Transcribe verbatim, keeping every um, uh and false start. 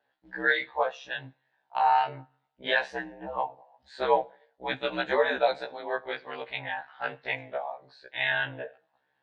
Great question. Um, yes and no. So with the majority of the dogs that we work with, we're looking at hunting dogs. And